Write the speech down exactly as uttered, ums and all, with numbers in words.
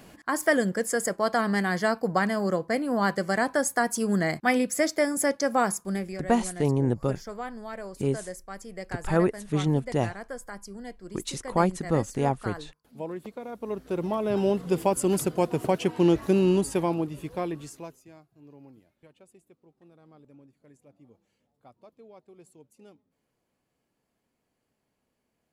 astfel încât să se poată amenaja cu bani europeni o adevărată stațiune. Mai lipsește însă ceva, spune Viorel Ionescu. Hârșova nu are o sută de spații de cazare pentru a fi declarată stațiune turistică de interes local. Valorificarea apelor termale în momentul de față nu se poate face până când nu se va modifica legislația în România. Aceasta este propunerea mea de modificare legislativă. Ca toate O A T-urile să obțină